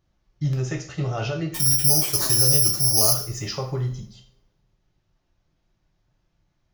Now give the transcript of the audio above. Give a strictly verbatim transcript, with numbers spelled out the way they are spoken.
Il ne s'exprimera jamais publiquement sur ses années de pouvoir et ses choix politiques.